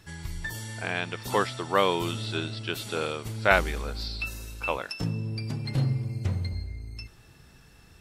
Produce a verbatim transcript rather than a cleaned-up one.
And of course the rose is just a fabulous color.